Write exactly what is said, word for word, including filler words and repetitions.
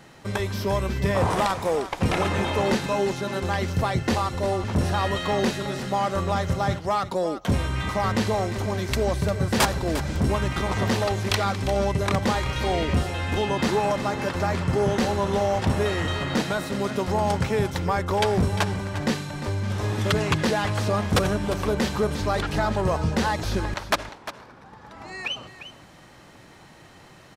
Make sure them dead loco. When you throw those in a knife fight Paco, how it goes in this modern life like Rocco. Clock go, twenty-four seven cycle. When it comes to flows, he got more than a microphone. Pull abroad like a dyke bull on a long bid. Messing with the wrong kids, Michael. So it ain't Jack, son, for him to flip scripts like camera action.